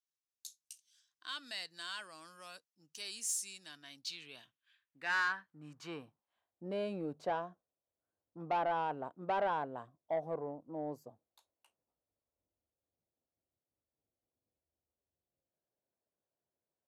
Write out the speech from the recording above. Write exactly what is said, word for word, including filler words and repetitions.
Ahmed na-arọ nrọ nke isi na Naịjirịa gaa Niger na-enyocha mbara ala ọhụrụ n'ụzọ.